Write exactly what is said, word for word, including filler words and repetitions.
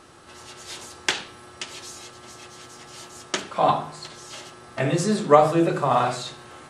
cost. And this is roughly the cost